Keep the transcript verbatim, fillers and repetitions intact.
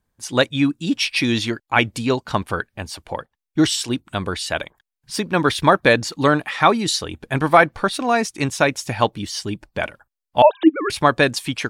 let you each choose your ideal comfort and support, your Sleep Number setting. Sleep Number smart beds learn how you sleep and provide personalized insights to help you sleep better. All Sleep Number smart beds feature